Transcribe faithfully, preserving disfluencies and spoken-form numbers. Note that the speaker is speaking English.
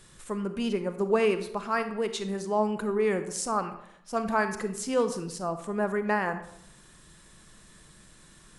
from the beating of the waves behind which in his long career the sun sometimes conceals himself from every man.